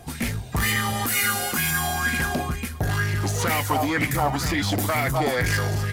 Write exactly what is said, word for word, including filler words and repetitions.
It's time for the End of Conversation podcast.